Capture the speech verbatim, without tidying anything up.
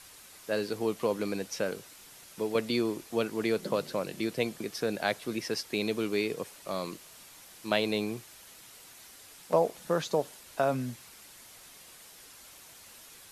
that is a whole problem in itself. But what do you what what are your thoughts on it? Do you think it's an actually sustainable way of um, mining? Well, first off, um,